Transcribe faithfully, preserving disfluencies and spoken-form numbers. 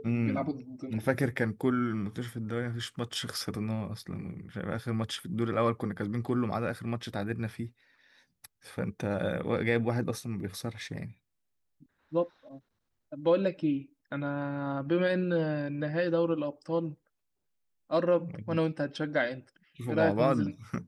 امم بيلعبوا ضدنا. انا فاكر كان كل ماتش في الدوري مفيش ماتش خسرناه اصلا، مش عارف اخر ماتش في الدور الاول كنا كاسبين كله ما عدا اخر ماتش تعادلنا فيه. فانت جايب واحد اصلا ما بيخسرش يعني. بالظبط اه. طب بقول لك ايه، انا بما ان نهائي دوري الابطال قرب وانا وانت هتشجع انتر، ايه شوفوا مع رايك بعض. ننزل؟